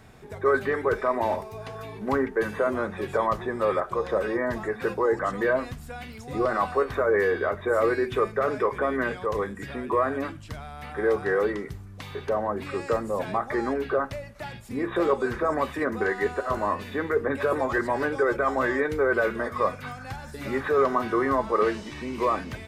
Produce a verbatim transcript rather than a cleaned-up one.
Todo el tiempo estamos muy pensando en si estamos haciendo las cosas bien, qué se puede cambiar. Y bueno, a fuerza de hacer, haber hecho tantos cambios en estos veinticinco años, creo que hoy estamos disfrutando más que nunca. Y eso lo pensamos siempre, que estábamos, siempre pensamos que el momento que estábamos viviendo era el mejor. Y eso lo mantuvimos por veinticinco años.